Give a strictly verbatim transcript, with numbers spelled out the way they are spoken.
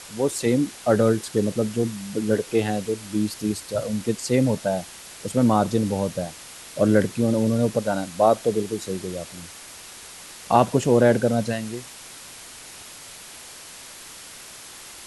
वो same adults के, मतलब जो लड़के हैं जो बीस तीस उनके सेम होता है, उसमें मार्जिन बहुत है। और लड़कियों ने उन्होंने ऊपर जाना है। बात तो बिल्कुल सही कही आपने। आप कुछ और ऐड करना चाहेंगे?